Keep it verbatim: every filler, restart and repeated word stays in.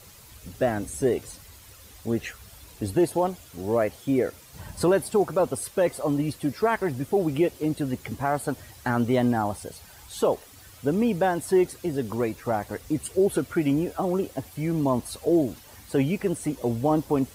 band six, which is this one right here. So let's talk about the specs on these two trackers before we get into the comparison and the analysis. So the Mi Band six is a great tracker. It's also pretty new, only a few months old. So you can see a one point